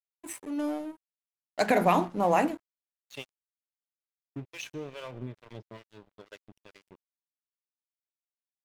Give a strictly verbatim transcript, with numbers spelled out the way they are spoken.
no, a carvão, na lenha. Sim. Depois chegou a haver alguma informação de onde é que me faria.